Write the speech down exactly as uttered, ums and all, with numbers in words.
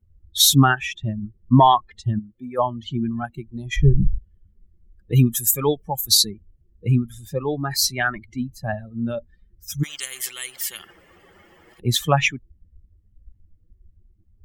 smashed him, marked him beyond human recognition, that he would fulfill all prophecy, that he would fulfill all messianic detail, and that three days later his flesh would